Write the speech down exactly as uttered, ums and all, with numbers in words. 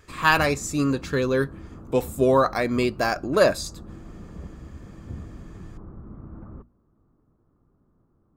had I seen the trailer before I made that list.